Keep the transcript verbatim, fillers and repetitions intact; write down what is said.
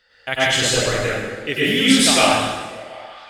Action step right there. If you, Scott,